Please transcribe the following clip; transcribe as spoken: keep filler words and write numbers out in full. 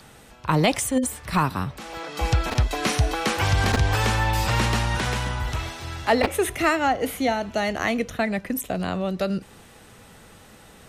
Alexis Cara. Alexis Cara ist ja dein eingetragener Künstlername und dann